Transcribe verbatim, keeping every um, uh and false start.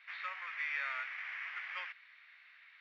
Some of the, uh, the filter